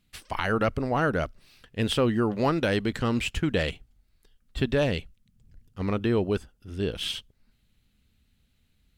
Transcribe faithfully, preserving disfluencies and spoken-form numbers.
fired up and wired up. And so your one day becomes today. Today, I'm going to deal with this.